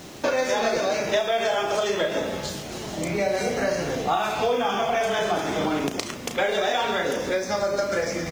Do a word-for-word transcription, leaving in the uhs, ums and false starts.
media लगे press कोई नाम का प्रेस बैठ जाओ भाई, बैठ जाओ प्रेस का मतलब प्रेस